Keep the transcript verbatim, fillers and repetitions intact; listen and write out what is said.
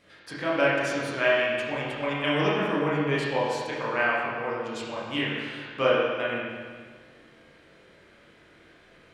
to come back to Cincinnati in twenty twenty, and we're looking for winning baseball to stick around for more than just one year. But, I mean,